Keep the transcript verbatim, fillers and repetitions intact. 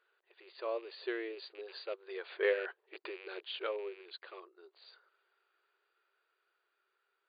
If he saw the seriousness of the affair, it did not show in his countenance.